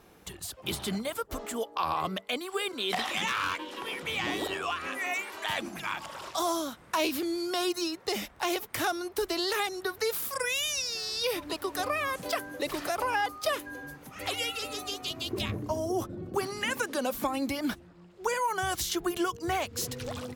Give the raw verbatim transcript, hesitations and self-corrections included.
is to never put your arm anywhere near the... Oh, I've made it! I have come to the land of the free! Le cucaracha! Le cucaracha! Oh, we're never gonna find him! Where on earth should we look next?